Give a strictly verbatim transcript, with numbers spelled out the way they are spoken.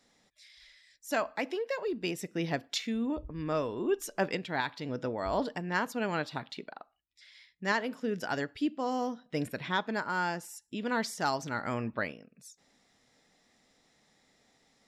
So I think that we basically have two modes of interacting with the world, and that's what I want to talk to you about. And that includes other people, things that happen to us, even ourselves and our own brains.